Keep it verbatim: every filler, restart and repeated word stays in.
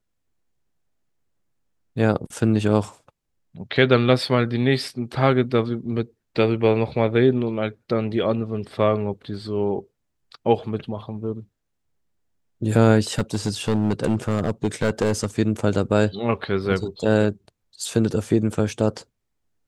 Ja, finde ich auch. Okay, dann lass mal die nächsten Tage darüber, mit, darüber nochmal reden und halt dann die anderen fragen, ob die so auch mitmachen würden. Ja, ich habe das jetzt schon mit Enfer abgeklärt, der ist auf jeden Fall dabei. Okay, sehr Also gut. der, das findet auf jeden Fall statt.